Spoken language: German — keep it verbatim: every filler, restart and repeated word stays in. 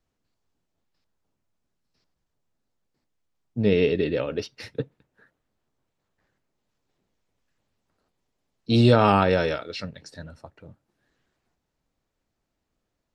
Nee, nee, der auch nicht. Ja, ja, ja, das ist schon ein externer Faktor.